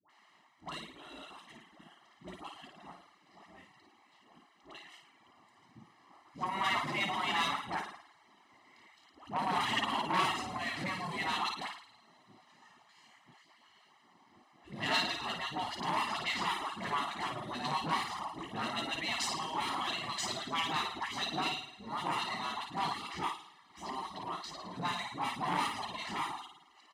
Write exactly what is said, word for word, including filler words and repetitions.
طيب ثم يفيض إلى مكة، والله الله ثم يفيض إلى مكة، لأن قد يطوف طواف الإفاضة كما ذكرنا وذكرنا، لأن النبي صلى الله عليه وسلم بعد أن حج مضى إلى مكة وطاف، فالله ذلك بعد طواف الإفاضة